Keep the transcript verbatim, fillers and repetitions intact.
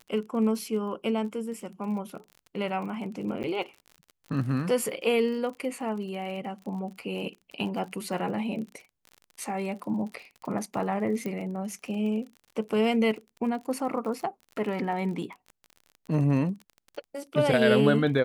él conoció, él antes de ser famoso, él era un agente inmobiliario. Ujú. Entonces, él lo que sabía era como que engatusar a la gente. Sabía como que con las palabras decirle, no, es que te puede vender una cosa horrorosa, pero él la vendía. Ujú. Entonces, O por sea, era un buen ahí, vendedor.